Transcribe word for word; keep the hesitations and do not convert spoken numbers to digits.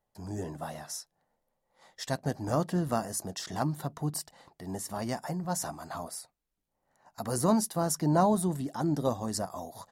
Mühlenweihers. Statt mit Mörtel war es mit Schlamm verputzt, denn es war ja ein Wassermannhaus. Aber sonst war es genauso wie andere Häuser auch,